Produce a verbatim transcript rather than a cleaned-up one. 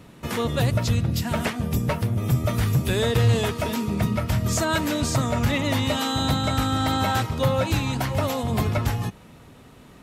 तेरे बिन सानू सोने कोई